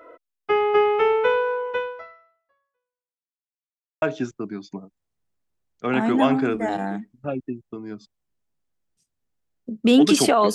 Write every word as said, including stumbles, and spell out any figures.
Herkesi tanıyorsun abi. Örnek veriyorum, Aynen Ankara'da öyle. yaşıyorsun. Herkesi tanıyorsun. Bin O da çok kişi güzel. olsa